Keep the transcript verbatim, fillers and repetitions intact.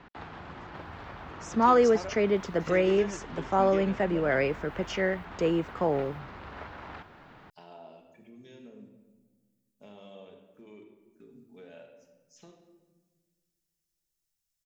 Smalley was traded to the Braves the following February for pitcher Dave Cole. 아, 그러면은 어, 그, 그 뭐야, 서